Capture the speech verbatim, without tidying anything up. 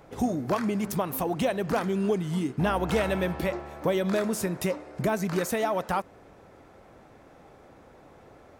Who one minute man for again a bram in one year. Now again a mempe, why a memus and te, Gazi, the say our tap.